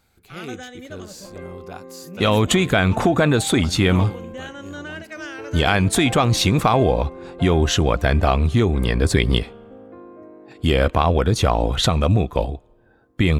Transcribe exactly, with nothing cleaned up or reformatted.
有追赶枯干的碎秸吗？你按罪状刑罚我，又使我担当幼年的罪孽，也把我的脚上了木狗，并